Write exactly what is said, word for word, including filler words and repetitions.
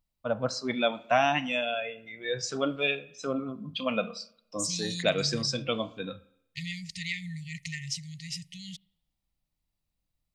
para poder subir la montaña y se vuelve, se vuelve mucho más latoso. Entonces, Sí, claro, ese es un claro. centro completo. A mí me gustaría un lugar claro, así como tú dices tú,